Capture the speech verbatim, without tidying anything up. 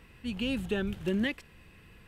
He gave them the next